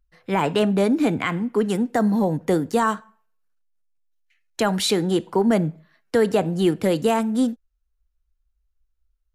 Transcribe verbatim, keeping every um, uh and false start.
lại đem đến hình ảnh của những tâm hồn tự do. Trong sự nghiệp của mình, tôi dành nhiều thời gian nghiên